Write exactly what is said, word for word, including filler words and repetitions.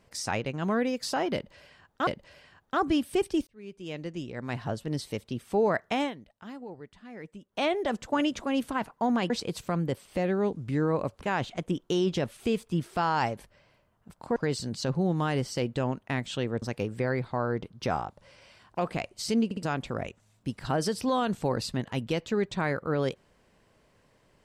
exciting. I'm already excited. I'll be fifty-three at the end of the year. My husband is fifty-four, and I will retire at the end of twenty twenty-five. Oh my gosh, it's from the Federal Bureau of, gosh, at the age of fifty-five. Of course, prison. So who am I to say don't actually, it's like a very hard job. Okay, Cindy goes on to write, because it's law enforcement, I get to retire early.